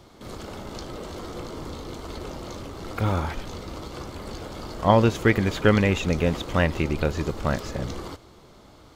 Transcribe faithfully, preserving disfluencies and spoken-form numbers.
God. All this freaking discrimination against Planty because he's a plant sim.